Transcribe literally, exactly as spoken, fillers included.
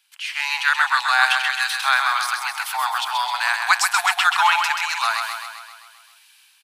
Change. I remember last year this time I was looking at the Farmer's Almanac. What's the winter going to be like?